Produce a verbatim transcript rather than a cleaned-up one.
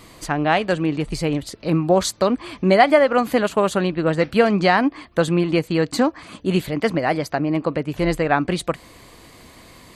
Shanghái dos mil dieciséis en Boston, medalla de bronce en los Juegos Olímpicos de Pyongyang dos mil dieciocho y diferentes medallas también en competiciones de Grand Prix. Por